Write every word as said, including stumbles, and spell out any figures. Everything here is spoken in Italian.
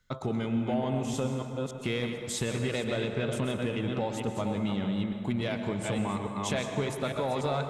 come un bonus che servirebbe alle persone per il post pandemia. Quindi ecco, insomma, c'è questa cosa